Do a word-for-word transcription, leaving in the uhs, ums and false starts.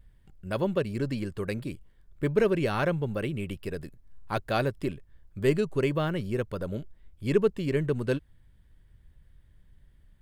November இறுதியில் தொடங்கி பிப்ரவரி ஆரம்பம் வரை நீடிக்கிறது, அக்காலத்தில் வெகு குறைவான ஈரப்பதமும் இருபத்து இரண்டு முதல்.